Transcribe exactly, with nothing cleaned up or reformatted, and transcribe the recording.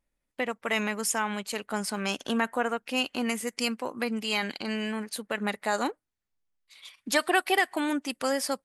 pero por ahí me gustaba mucho el consomé. Y me acuerdo que en ese tiempo vendían en un supermercado. Yo creo que era como un tipo de sopa